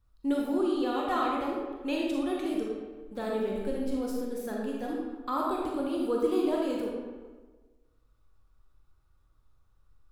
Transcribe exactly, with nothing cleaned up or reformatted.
నువ్వు ఈ ఆట ఆడటం నేను చూడట్లేదు. దాని వెనుక నుంచి వస్తున్న సంగీతం ఆకట్టుకుని వదిలేలా లేదు.